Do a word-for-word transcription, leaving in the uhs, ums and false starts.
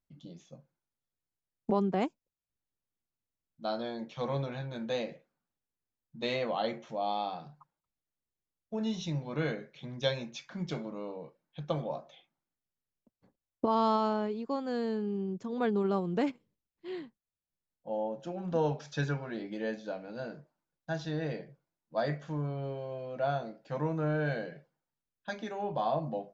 있긴 있어. 뭔데? 나는 결혼을 했는데 내 와이프와 혼인신고를 굉장히 즉흥적으로 했던 것 같아. 와, 이거는 정말 놀라운데? 어, 조금 더 구체적으로 얘기를 해주자면은 사실 와이프랑 결혼을 하기로 마음